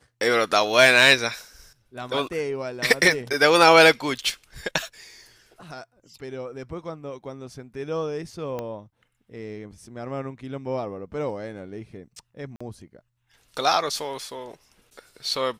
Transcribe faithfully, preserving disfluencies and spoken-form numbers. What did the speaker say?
Ey, pero está buena esa. La Tengo- maté igual, la maté. Te tengo una vez la escucho. Ajá, pero después cuando, cuando se enteró de eso, eh, se me armaron un quilombo bárbaro. Pero bueno, le dije, es música. Claro, eso, eso, eso es